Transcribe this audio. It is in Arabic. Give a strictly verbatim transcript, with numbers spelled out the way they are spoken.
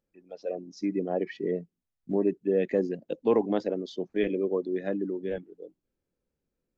مثلا سيدي ما اعرفش ايه، مولد كذا، الطرق مثلا الصوفيه اللي بيقعدوا يهللوا وبيعملوا دول.